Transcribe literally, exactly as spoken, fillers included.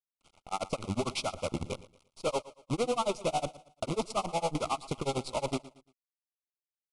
Uh, it's like a workshop that we did. So realize that amidst all the obstacles, all the